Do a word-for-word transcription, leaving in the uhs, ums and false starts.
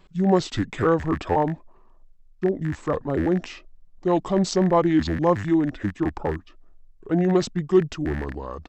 You must take care of her, Tom. Don't you fret, my wench. There'll come somebody as'll love you and take your part, and you must be good to her, my lad.